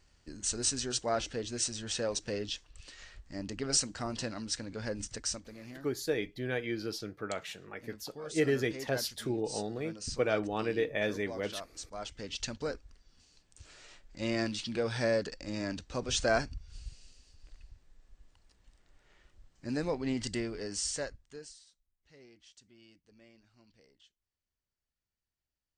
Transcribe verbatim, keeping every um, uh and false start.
So this is your splash page, this is your sales page. And to give us some content, I'm just going to go ahead and stick something in here. I was say, do not use this in production. Like it's, it is a test tool only, but I wanted it as a web splash page template. And you can go ahead and publish that. And then what we need to do is set this page to be the main home page.